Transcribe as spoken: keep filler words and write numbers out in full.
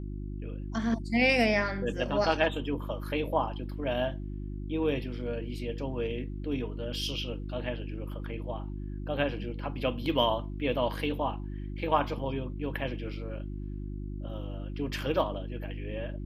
对啊，这个样对，子，但他刚我开始就很黑化，就突然因为就是一些周围队友的逝世，刚开始就是很黑化，刚开始就是他比较迷茫，变到黑化，黑化之后又又开始就是呃就成长了，就感觉